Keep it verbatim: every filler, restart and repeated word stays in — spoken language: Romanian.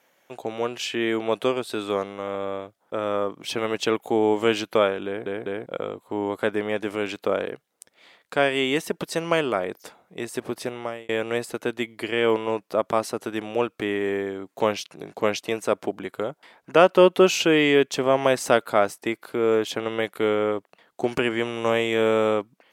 în comun și următorul sezon, uh, uh, și anume cel cu vrăjitoarele, uh, cu Academia de Vrăjitoare, care este puțin mai light, este puțin mai, nu este atât de greu, nu apasă atât de mult pe conști- conștiința publică, dar totuși e ceva mai sarcastic, uh, și anume că cum privim noi uh,